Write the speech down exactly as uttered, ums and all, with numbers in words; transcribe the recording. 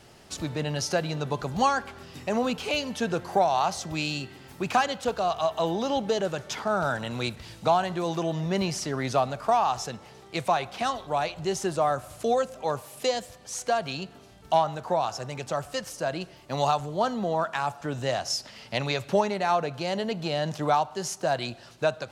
We've been in a study in the book of Mark, and when we came to the cross, we we kind of took a, a, a little bit of a turn, and we've gone into a little mini-series on the cross. And if I count right, this is our fourth or fifth study on the cross. I think it's our fifth study, and we'll have one more after this. And we have pointed out again and again throughout this study that the